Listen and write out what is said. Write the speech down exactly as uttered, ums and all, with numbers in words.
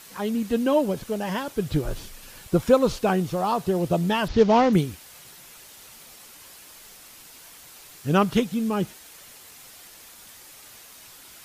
I need to know what's going to happen to us. The Philistines are out there with a massive army. And I'm taking my